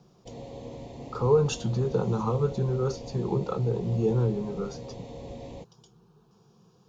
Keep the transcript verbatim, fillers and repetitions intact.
Cohen studierte an der Harvard University und an der Indiana University.